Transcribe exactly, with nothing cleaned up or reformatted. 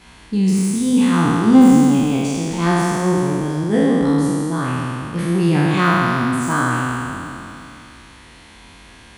You see how easy it is to pass over the little bumps of life if we are happy inside.